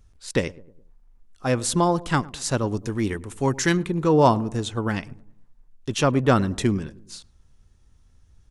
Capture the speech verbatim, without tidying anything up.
Stay. I have a small account to settle with the reader before Trim can go on with his harangue. It shall be done in two minutes.